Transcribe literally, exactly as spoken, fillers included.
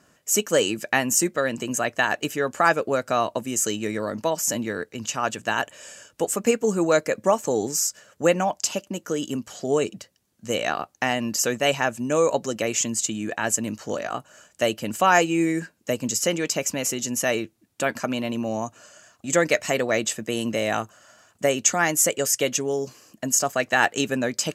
sick leave and super and things like that. If you're a private worker, obviously you're your own boss and you're in charge of that. But for people who work at brothels, we're not technically employed there. And so they have no obligations to you as an employer. They can fire you. They can just send you a text message and say, don't come in anymore. You don't get paid a wage for being there. They try and set your schedule and stuff like that, even though technically